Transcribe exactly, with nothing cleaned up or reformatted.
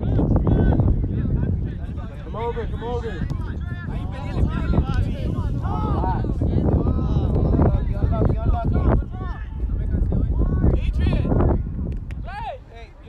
Come over, come over.